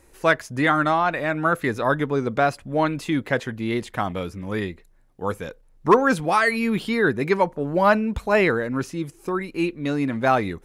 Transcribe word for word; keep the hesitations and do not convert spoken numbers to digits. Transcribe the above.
Flex D'Arnaud and Murphy is arguably the best one two catcher D H combos in the league. Worth it. Brewers, why are you here? They give up one player and receive thirty-eight million dollars in value.